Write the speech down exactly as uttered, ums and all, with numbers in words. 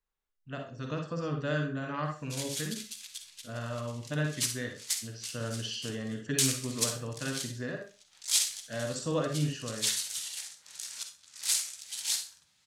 لا، ذا جاد فازر ده اللي انا عارفه ان هو فيلم آه وثلاث اجزاء. مش مش يعني الفيلم مش جزء واحد، هو ثلاث اجزاء. آه بس هو قديم شويه.